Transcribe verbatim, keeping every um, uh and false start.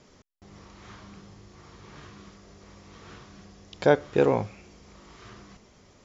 как перо